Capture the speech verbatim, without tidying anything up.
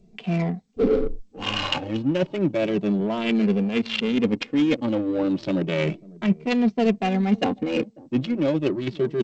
care. There's nothing better than lying under the nice shade of a tree on a warm summer day. I couldn't have said it better myself, Nate. Did you know that researchers